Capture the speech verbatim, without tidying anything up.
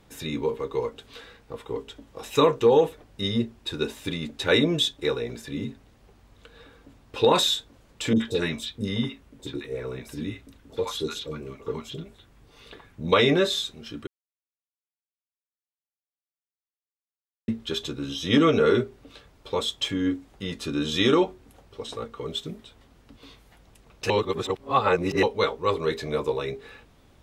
three, what have I got? I've got a third of e to the three times ln three plus two times e to the ln three plus this unknown constant minus, it should be just to the zero now, plus two e to the zero plus that constant. Well, rather than writing the other line,